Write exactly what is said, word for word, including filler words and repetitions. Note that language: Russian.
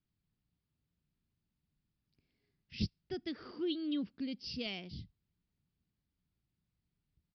Что ты хуйню включаешь?